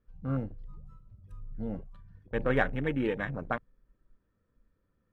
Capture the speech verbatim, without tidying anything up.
อืมอืมเป็นตัวอย่างที่ไม่ดีเลยนะเหมือนตั้ง